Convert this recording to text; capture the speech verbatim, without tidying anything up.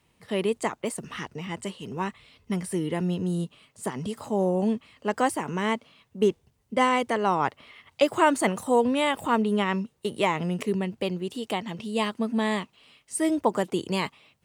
เคยได้จับได้สัมผัสนะคะจะเห็นว่าหนังสือมีมีสันที่โค้งแล้วก็สามารถบิดได้ตลอดไอ้ความสันโค้งเนี่ยความดีงามอีกอย่างนึงคือมันเป็นวิธีการทำที่ยากมากๆซึ่งปกติเนี่ย